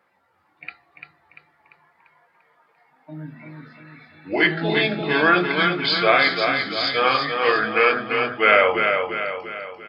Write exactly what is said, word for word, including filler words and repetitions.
Weekly current insights in the San Fernando Valley.